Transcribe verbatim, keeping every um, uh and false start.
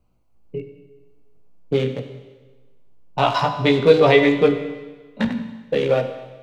ठीक है। हाँ, हाँ, बिल्कुल भाई बिल्कुल। सही बात।